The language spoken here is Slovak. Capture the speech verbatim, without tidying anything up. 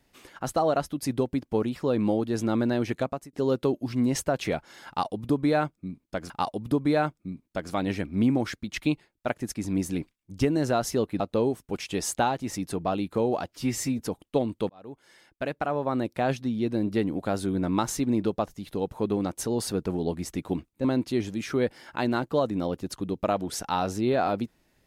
A stále rastúci dopyt po rýchlej móde znamenajú, že kapacity letov už nestačia a obdobia, tak, a obdobia takzvané, že mimo špičky, prakticky zmizli. Denné zásielky datov v počte státisícov balíkov a tisícoch tón tovaru prepravované každý jeden deň ukazujú na masívny dopad týchto obchodov na celosvetovú logistiku. Ten tiež zvyšuje aj náklady na leteckú dopravu z Ázie a vy